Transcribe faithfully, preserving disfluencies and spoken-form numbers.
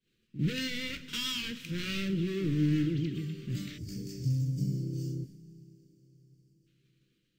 where I found you.